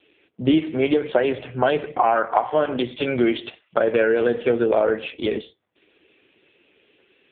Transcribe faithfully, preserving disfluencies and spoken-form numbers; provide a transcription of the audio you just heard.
These medium-sized mice are often distinguished by their relatively large ears.